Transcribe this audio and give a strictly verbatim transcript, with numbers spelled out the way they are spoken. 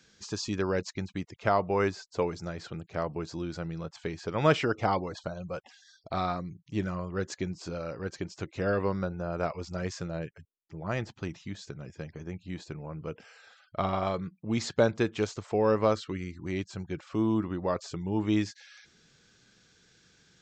to see the Redskins beat the Cowboys. It's always nice when the Cowboys lose. I mean, let's face it, unless you're a Cowboys fan, but um, you know, Redskins, uh, Redskins took care of them, and uh, that was nice. And I, the Lions played Houston, I think. I think Houston won, but um, we spent it, just the four of us. We we ate some good food. We watched some movies.